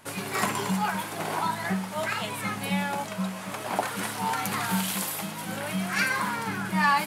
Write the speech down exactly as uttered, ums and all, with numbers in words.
Okay, so now, uh, yeah, I